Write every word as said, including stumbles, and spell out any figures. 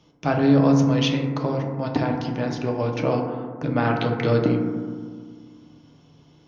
برای آزمایش این کار ما ترکیبی از لغات را به مردم دادیم.